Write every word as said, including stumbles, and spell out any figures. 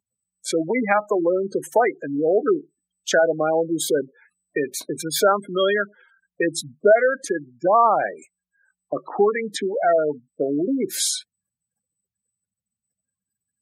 So we have to learn to fight. And the older Chatham Islanders said, it's, it's a sound familiar? It's better to die according to our beliefs